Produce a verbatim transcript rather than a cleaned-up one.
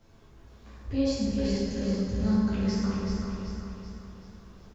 песни песни песни на английском